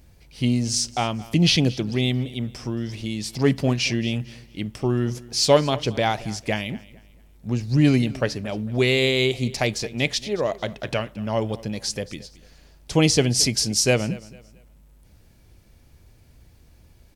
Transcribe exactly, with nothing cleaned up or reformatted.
his um, finishing at the rim, improve his three-point shooting, improve so much about his game was really impressive. Now, where he takes it next year, I, I don't know what the next step is. twenty-seven, six, and seven.